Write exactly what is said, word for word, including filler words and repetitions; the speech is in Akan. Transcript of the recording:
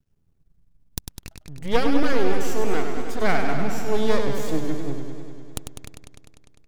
Dua mman so na tra na hosuo yɛ efi bi ho.